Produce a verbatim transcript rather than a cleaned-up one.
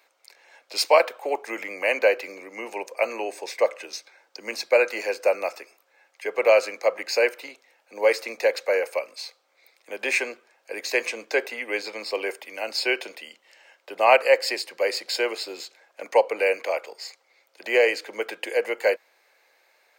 Despite a court ruling mandating the removal of unlawful structures, the municipality has done nothing, jeopardizing public safety and wasting taxpayer funds. In addition, at Extension thirty, residents are left in uncertainty, denied access to basic services and proper land titles. The D A is committed to advocate